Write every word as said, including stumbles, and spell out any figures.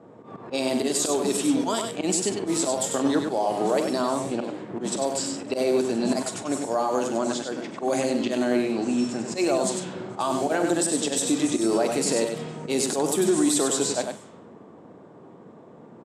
And so if you want instant results from your blog right now, you know, results today within the next twenty-four hours, want to start to go ahead and generating leads and sales, um, what I'm going to suggest you to do, like I said, is go through the resources section.